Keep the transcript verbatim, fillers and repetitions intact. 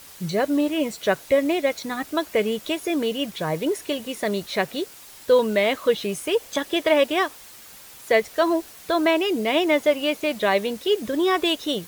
जब मेरे इंस्ट्रक्टर ने रचनात्मक तरीके से मेरी ड्राइविंग स्किल की समीक्षा की तो मैं खुशी से चकित रह गया। सच कहूँ तो मैंने नए नज़रिए से ड्राइविंग की दुनिया देखी।